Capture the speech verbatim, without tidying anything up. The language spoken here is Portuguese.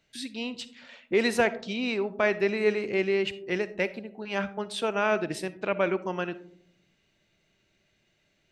O seguinte, eles aqui, o pai dele, ele, ele, ele é técnico em ar-condicionado, ele sempre trabalhou com a manutenção